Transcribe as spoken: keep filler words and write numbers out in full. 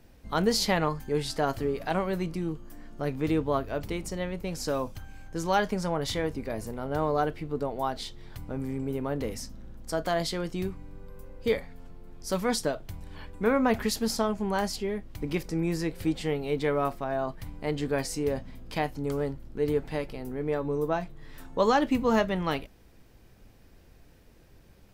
On this channel, Yoshi Style three, I don't really do like video blog updates and everything, so there's a lot of things I want to share with you guys, and I know a lot of people don't watch my Movie Media Mondays, so I thought I'd share with you here. So first up, remember my Christmas song from last year? The Gift of Music featuring A J Raphael, Andrew Garcia, Kathy Nguyen, Lydia Peck, and Remy Al Mulabai? Well, a lot of people have been like